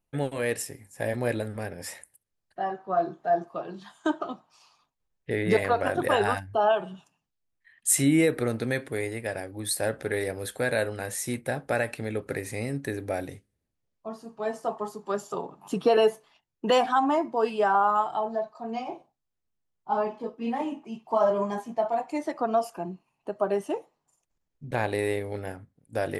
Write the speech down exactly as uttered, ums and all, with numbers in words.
moverse, sabe mover las manos. Tal cual, tal cual. Qué Yo bien, creo que te vale. puede Ah, gustar. sí, de pronto me puede llegar a gustar, pero deberíamos cuadrar una cita para que me lo presentes, vale. Por supuesto, por supuesto. Si quieres, déjame, voy a hablar con él, a ver qué opina y, y cuadro una cita para que se conozcan. ¿Te parece? Dale de una, dale.